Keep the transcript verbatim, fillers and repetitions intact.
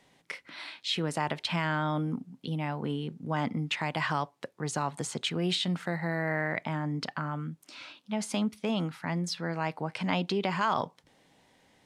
She was out of town. You know, we went and tried to help resolve the situation for her. And, um, you know, same thing. Friends were like, what can I do to help?